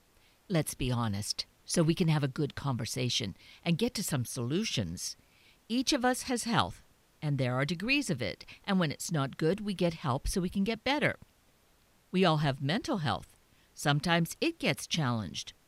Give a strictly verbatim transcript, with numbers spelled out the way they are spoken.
Let's be honest, so we can have a good conversation and get to some solutions. Each of us has health, and there are degrees of it, and when it's not good, we get help so we can get better. We all have mental health. Sometimes it gets challenged.